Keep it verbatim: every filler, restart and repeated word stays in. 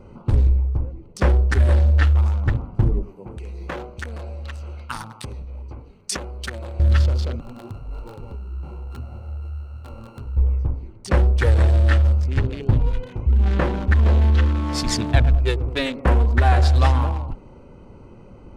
See, every good thing won't last long.